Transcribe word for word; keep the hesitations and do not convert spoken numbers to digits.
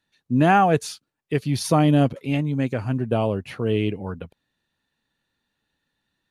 Now it's if you sign up and you make a one hundred dollars trade or deposit.